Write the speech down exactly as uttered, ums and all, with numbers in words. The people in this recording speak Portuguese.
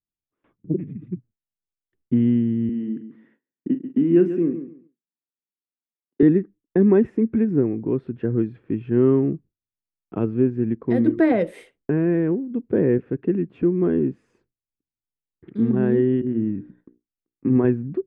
E, e, e, assim, ele é mais simplesão, gosta de arroz e feijão, às vezes ele É do come. P F. É, um do P F, aquele tio mais, Uhum. mais, mais do